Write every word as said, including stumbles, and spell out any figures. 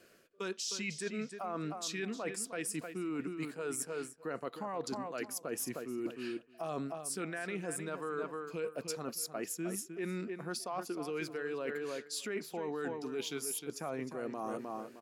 But she didn't, um, she didn't like spicy food because Grandpa Carl didn't like spicy food. Um, so Nanny has never put a ton of spices in her sauce. It was always very like straightforward, delicious Italian grandma.